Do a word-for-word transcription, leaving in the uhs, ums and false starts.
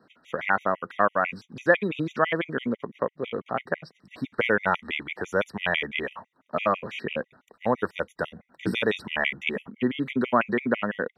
for a half hour car ride. Does that mean he's driving during the, the podcast? He better not be, because that's my idea. Oh, shit. I wonder if that's done. Because that is my idea. Maybe you can go on Ding Dong or